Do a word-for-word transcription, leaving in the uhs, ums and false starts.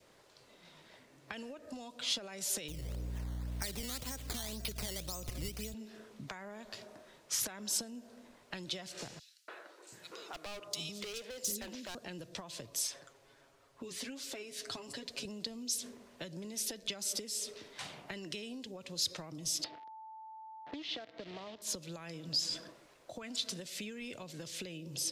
And what more shall I say? I do not have time to tell about Gideon, Barak, Samson, and Jephthah, about David and, and the prophets, who through faith conquered kingdoms, administered justice, and gained what was promised, who shut the mouths of lions, quenched the fury of the flames,